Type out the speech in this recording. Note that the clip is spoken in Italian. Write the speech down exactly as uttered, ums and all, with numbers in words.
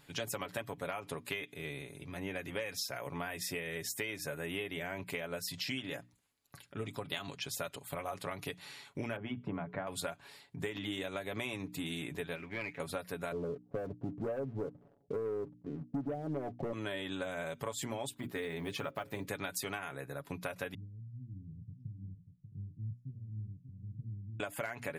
L'urgenza maltempo peraltro che eh, in maniera diversa ormai si è estesa da ieri anche alla Sicilia. Lo ricordiamo, c'è stato fra l'altro anche una vittima a causa degli allagamenti, delle alluvioni causate dalle forti piogge. Eh, chiudiamo con il prossimo ospite, invece la parte internazionale della puntata di La Franca,